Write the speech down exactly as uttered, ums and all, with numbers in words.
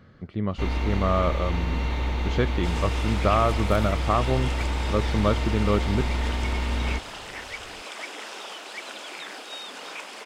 dem Klimaschutzthema ähm, beschäftigen. Was sind da so deine Erfahrungen, was zum Beispiel den Leuten mit